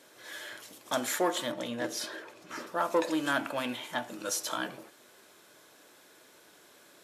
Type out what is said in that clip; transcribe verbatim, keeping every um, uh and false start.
Unfortunately, that's probably not going to happen this time.